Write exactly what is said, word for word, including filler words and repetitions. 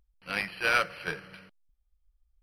Nice outfit.